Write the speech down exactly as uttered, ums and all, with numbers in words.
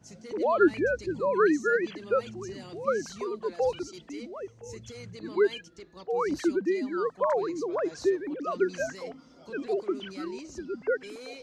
C'était des moments qui étaient communistes, des moments qui étaient en vision de la société. C'était des moments qui étaient pris en position clairement contre l'exploitation, contre la misère, contre le colonialisme. Et